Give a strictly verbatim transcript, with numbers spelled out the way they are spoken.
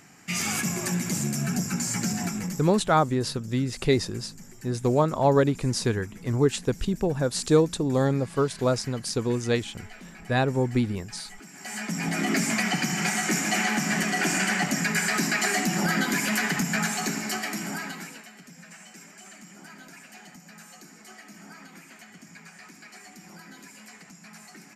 The most obvious of these cases is the one already considered, in which the people have still to learn the first lesson of civilization, that of obedience.